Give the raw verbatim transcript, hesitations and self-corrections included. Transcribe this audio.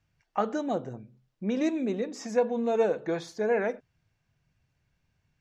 Adım adım, milim milim size bunları göstererek